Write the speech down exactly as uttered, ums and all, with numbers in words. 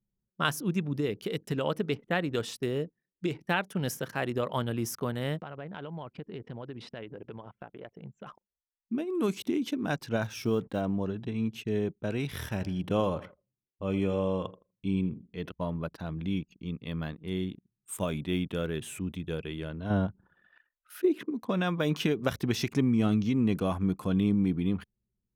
مسعودی بوده که اطلاعات بهتری داشته، بهتر تونسته خریدار آنالیز کنه، بنابراین الان مارکت اعتماد بیشتری داره به موفقیت این سهام. من این نکته‌ای که مطرح شد در مورد این که برای خریدار آیا این ادغام و تملیک، این ام ان ای فایده‌ای داره، سودی داره یا نه، فکر میکنم و اینکه وقتی به شکل میانگین نگاه میکنیم میبینیم